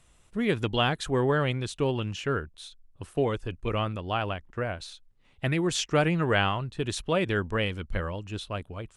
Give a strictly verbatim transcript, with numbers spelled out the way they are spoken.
Three of the blacks were wearing the stolen shirts. A fourth had put on the lilac dress, and they were strutting around to display their brave apparel just like Whitefoot.